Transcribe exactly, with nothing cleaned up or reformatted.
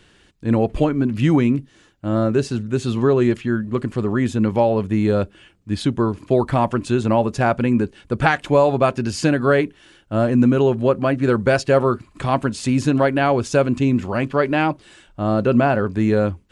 you know, appointment viewing. Uh, this is this is really, if you're looking for the reason of all of the uh, the Super Four conferences and all that's happening, the, the Pac twelve about to disintegrate uh, in the middle of what might be their best ever conference season right now with seven teams ranked right now. Uh, doesn't matter. The uh,